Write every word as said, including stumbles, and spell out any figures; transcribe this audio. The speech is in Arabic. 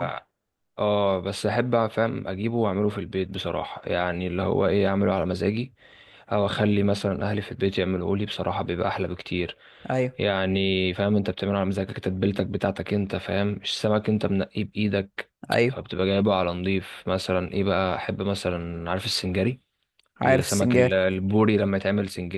اه بس احب فاهم اجيبه واعمله في البيت بصراحه، يعني اللي هو ايه، اعمله على مزاجي او اخلي مثلا اهلي في البيت يعملوا لي، بصراحه بيبقى احلى بكتير. ايوه. يعني فاهم انت بتعمله على مزاجك، تتبيلتك بتاعتك انت، فاهم السمك انت منقيه بايدك، ايوه. فبتبقى جايبه على نضيف. مثلا ايه بقى، احب مثلا عارف السنجاري، عارف السمك ال- السنجاري. البوري لما يتعمل